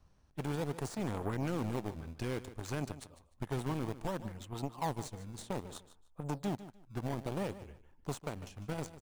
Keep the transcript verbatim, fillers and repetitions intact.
It was at a casino where no nobleman dared to present himself, because one of the partners was an officer in the service of the Duke de Montalegre, the Spanish ambassador.